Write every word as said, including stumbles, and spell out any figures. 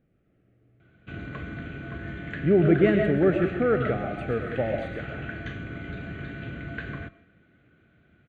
You will begin to worship her gods, her false gods.